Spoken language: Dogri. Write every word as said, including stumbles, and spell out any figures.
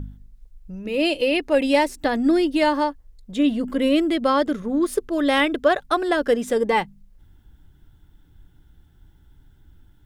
में एह् पढ़ियै सटन्न होई गेआ हा जे यूक्रेन दे बाद रूस पोलैंड पर हमला करी सकदा ऐ।